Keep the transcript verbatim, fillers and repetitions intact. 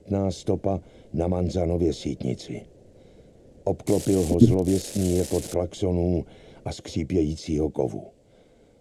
stopa na Manzanově sítnici. Obklopil ho zlověstný jekot klaxonů a skřípějícího kovu.